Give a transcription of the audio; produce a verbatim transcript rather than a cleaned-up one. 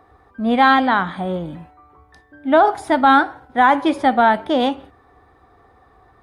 निराला है। लोकसभा राज्यसभा के